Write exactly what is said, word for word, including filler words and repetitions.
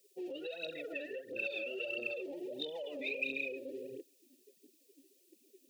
وذلك جزاء الظالمين